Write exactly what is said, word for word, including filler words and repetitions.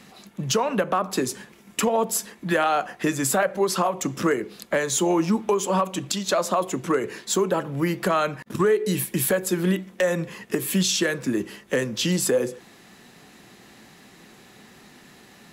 John the Baptist taught the, his disciples how to pray, and so you also have to teach us how to pray so that we can pray if effectively and efficiently. And Jesus